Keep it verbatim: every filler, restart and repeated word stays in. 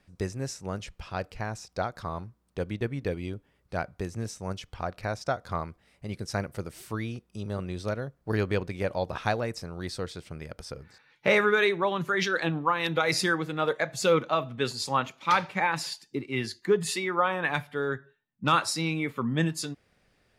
business lunch podcast dot com, w w w dot business lunch podcast dot com, and you can sign up for the free email newsletter where you'll be able to get all the highlights and resources from the episodes. Hey everybody, Roland Frazier and Ryan Deiss here with another episode of the Business Lunch Podcast. It is good to see you, Ryan, after not seeing you for minutes and